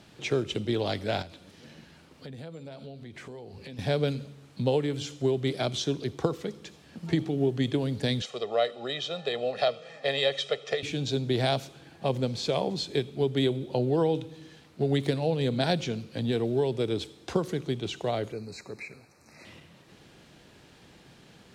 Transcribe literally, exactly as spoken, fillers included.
Church would be like that. In heaven, that won't be true. In heaven, motives will be absolutely perfect. People will be doing things for the right reason. They won't have any expectations in behalf of themselves. It will be a, a world where we can only imagine, and yet a world that is perfectly described in the Scripture.